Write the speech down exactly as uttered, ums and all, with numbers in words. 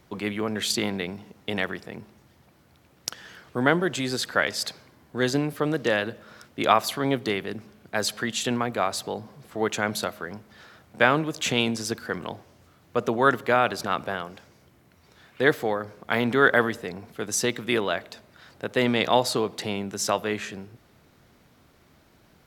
will give you understanding in everything. Remember Jesus Christ, risen from the dead, the offspring of David, as preached in my gospel, for which I am suffering, bound with chains as a criminal, but the word of God is not bound. Therefore, I endure everything for the sake of the elect, that they may also obtain the salvation